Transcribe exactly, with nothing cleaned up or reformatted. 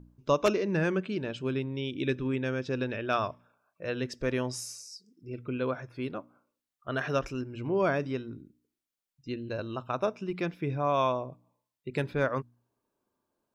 الداتا لانها ما كايناش. ولاني الا دوينا مثلا على الاكسبيريونس ديال كل واحد فينا، انا حضرت المجموعه ديال ديال اللقطات اللي كان فيها اللي كان فيها